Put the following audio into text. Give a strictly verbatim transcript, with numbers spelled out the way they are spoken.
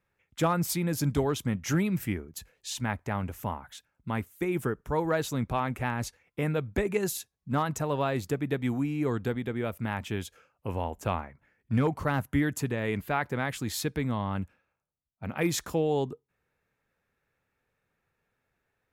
John Cena's endorsement, Dream Feuds, SmackDown to Fox, my favorite pro wrestling podcast, and the biggest non-televised W W E or W W F matches of all time. No craft beer today. In fact, I'm actually sipping on an ice-cold